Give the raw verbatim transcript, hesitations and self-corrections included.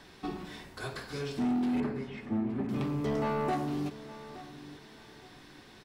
Как каждый клеточку